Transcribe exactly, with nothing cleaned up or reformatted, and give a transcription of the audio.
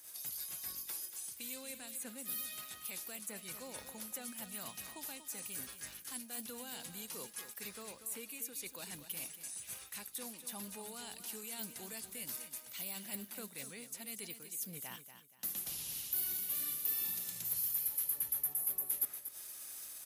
비오에이 방송은 객관적이고 공정하며 포괄적인 한반도와 미국 그리고 세계 소식과 함께 각종 정보와 교양, 오락 등 다양한 프로그램을 전해드리고 있습니다.